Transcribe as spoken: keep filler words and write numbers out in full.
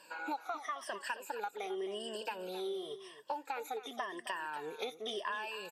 หัวข้อข่าวสำคัญสำหรับแรงมื้อนี้นี้ดังนี้องค์การสันติบาลกลาง เอส ดี ไอ